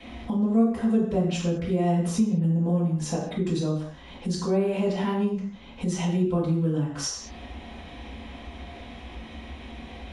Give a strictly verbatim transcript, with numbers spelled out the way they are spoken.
On the rug-covered bench where Pierre had seen him in the morning sat Kutuzov, his grey head hanging, his heavy body relaxed.